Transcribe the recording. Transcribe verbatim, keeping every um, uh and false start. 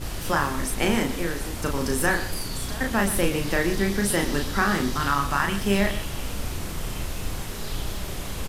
flowers, and irresistible desserts. Start by saving thirty-three percent with Prime on all body care